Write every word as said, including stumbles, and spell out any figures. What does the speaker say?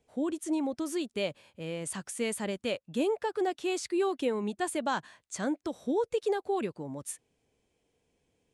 法律に基づいて、えー、作成されて厳格な継承要件を満たせばちゃんと法的な効力を持つ。